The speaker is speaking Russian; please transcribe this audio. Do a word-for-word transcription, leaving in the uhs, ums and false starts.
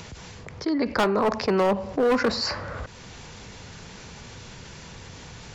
телеканал кино ужас